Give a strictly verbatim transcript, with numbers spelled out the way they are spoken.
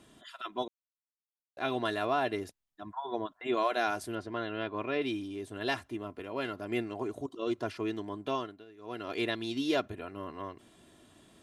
Yo tampoco hago malabares. Tampoco, como te digo, ahora hace una semana que no voy a correr y es una lástima, pero bueno, también hoy, justo hoy está lloviendo un montón, entonces digo, bueno, era mi día, pero no, no.